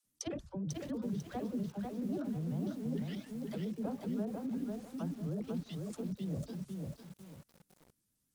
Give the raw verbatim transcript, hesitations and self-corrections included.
Tipps und Tipps und Gespräche faszinierenden Menschen, damit das etwas, was wirklich funktioniert.